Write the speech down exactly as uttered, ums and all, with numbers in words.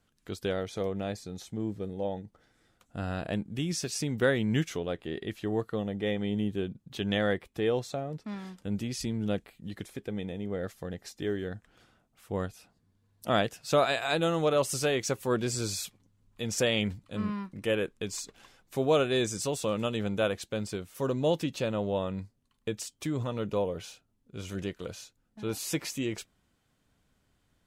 because they are so nice and smooth and long. Uh, and these seem very neutral. Like if you're working on a game and you need a generic tail sound, mm. then these seem like you could fit them in anywhere for an exterior fourth. All right, so I, I don't know what else to say except for this is insane and mm. get it. It's for what it is. It's also not even that expensive. For the multi-channel one, it's two hundred dollars. This is ridiculous. So it's sixty. Exp-